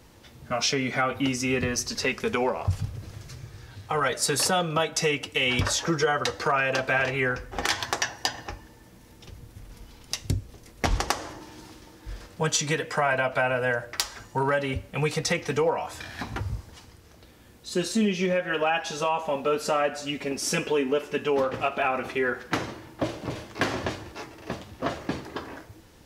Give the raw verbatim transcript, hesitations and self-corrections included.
And I'll show you how easy it is to take the door off. All right, so some might take a screwdriver to pry it up out of here. Once you get it pried up out of there, we're ready and we can take the door off. So as soon as you have your latches off on both sides, you can simply lift the door up out of here.